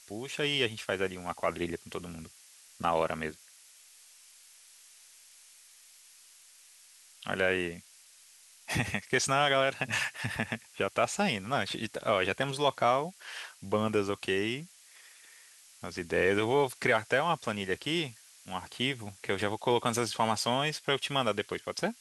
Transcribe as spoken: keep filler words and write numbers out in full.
puxa e a gente faz ali uma quadrilha com todo mundo. Na hora mesmo. Olha aí. Porque senão a galera já tá saindo. Não, e tá- ó, já temos local, bandas ok, as ideias. Eu vou criar até uma planilha aqui, um arquivo, que eu já vou colocando essas informações para eu te mandar depois, pode ser?